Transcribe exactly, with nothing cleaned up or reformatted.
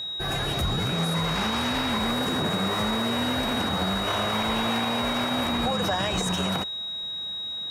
Curva à esquerda.